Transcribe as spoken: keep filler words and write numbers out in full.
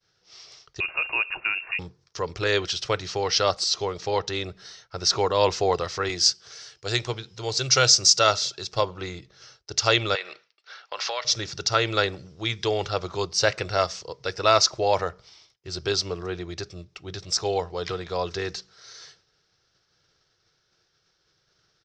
From play, which is twenty-four shots, scoring fourteen, and they scored all four of their frees. But I think probably the most interesting stat is probably the timeline. Unfortunately for the timeline, we don't have a good second half. Like the last quarter is abysmal, really. We didn't we didn't score while Donegal did.